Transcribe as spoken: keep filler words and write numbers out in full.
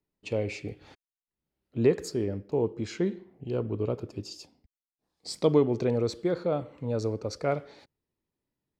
изучающие лекции, то пиши, я буду рад ответить. С тобой был тренер успеха, меня зовут Оскар.